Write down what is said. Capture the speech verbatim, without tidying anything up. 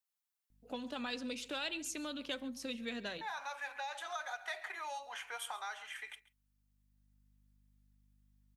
Conta mais uma história em cima do que aconteceu de verdade. É, na verdade, ela até criou alguns personagens fictícios